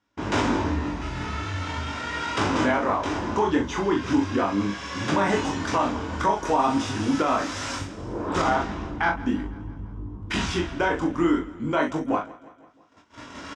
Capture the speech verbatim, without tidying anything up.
และเราก็ยังช่วยหยุดยั้งไม่ให้คุณคลั่งเพราะความหิวได้ Grab แอปเดียวพิชิตได้ทุกเรื่องในทุกวัน